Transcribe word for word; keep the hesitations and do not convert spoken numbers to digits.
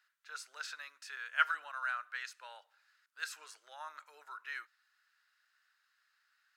just listening to everyone around baseball. This was long overdue.